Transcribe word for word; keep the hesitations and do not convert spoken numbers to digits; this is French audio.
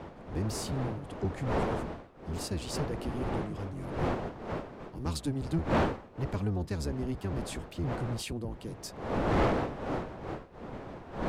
Même s'ils n'ont aucune preuve, il s'agissait d'acquérir de l'uranium. En mars deux mille deux, les parlementaires américains mettent sur pied une commission d'enquête.